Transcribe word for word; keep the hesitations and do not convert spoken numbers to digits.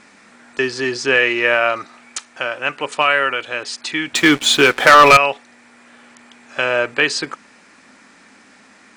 This is a um, uh, an amplifier that has two tubes uh, parallel. Uh, basic